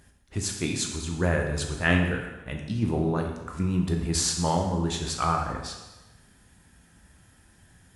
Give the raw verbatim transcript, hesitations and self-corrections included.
His face was red as with anger, and evil light gleamed in his small, malicious eyes.